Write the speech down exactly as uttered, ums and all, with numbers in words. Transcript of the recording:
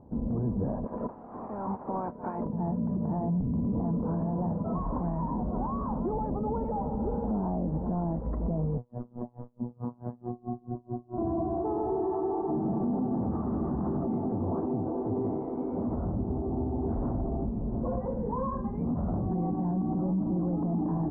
What is that? Film four bypass returns to the Empire Leicester Square. You away from the window! Five dark days. He's been watching us for days. What is happening? For your chance to win two weekend pass